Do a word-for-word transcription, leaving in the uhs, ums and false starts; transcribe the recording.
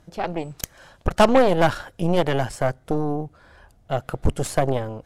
Encik Amrin? Pertama ialah ini adalah satu uh, keputusan yang